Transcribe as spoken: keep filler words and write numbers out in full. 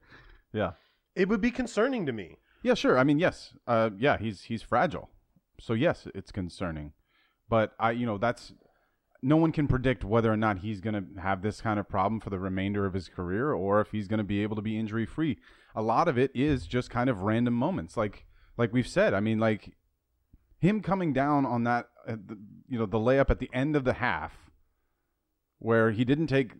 Yeah. It would be concerning to me. Yeah, sure. I mean, yes. Uh, yeah, he's he's fragile. So, yes, it's concerning. But, I, you know, that's no one can predict whether or not he's going to have this kind of problem for the remainder of his career or if he's going to be able to be injury-free. A lot of it is just kind of random moments. Like like we've said, I mean, like him coming down on that, uh, the, you know, the layup at the end of the half where he didn't take